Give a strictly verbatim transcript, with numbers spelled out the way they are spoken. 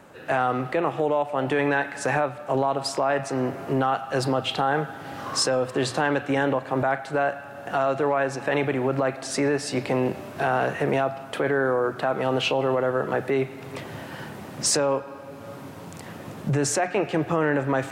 I'm going to hold off on doing that because I have a lot of slides and not as much time. So if there's time at the end, I'll come back to that. Uh, otherwise, if anybody would like to see this, you can uh, hit me up, Twitter, or tap me on the shoulder, whatever it might be. So the second component of my